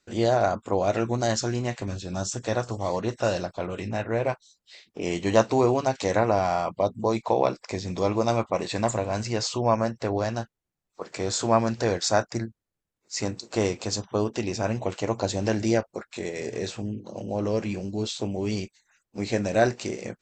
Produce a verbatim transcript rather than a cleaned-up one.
gustaría probar alguna de esas líneas que mencionaste que era tu favorita de la Carolina Herrera. Eh, yo ya tuve una que era la Bad Boy Cobalt, que sin duda alguna me pareció una fragancia sumamente buena porque es sumamente versátil. Siento que, que se puede utilizar en cualquier ocasión del día porque es un, un olor y un gusto muy, muy general que